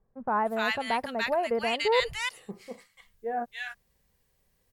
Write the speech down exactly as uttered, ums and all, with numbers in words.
Five, and five, I come and back, I'm like, wait, it ended? ended? Yeah. Yeah.